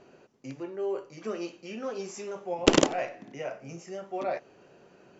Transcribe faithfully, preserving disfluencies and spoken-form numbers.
even though you know in you know in Singapore right ya in Singapore right